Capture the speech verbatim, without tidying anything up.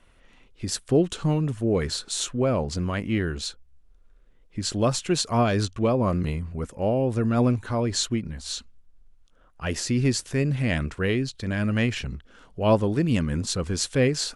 His full-toned voice swells in my ears. His lustrous eyes dwell on me with all their melancholy sweetness. I see his thin hand raised in animation, while the lineaments of his face